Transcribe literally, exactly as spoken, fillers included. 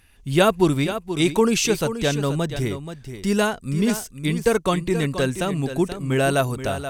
यापूर्वी एकोणीसशे सत्त्याण्णव मध्ये तिला मिस इंटरकॉन्टिनेंटलचा मुकुट मिळाला होता.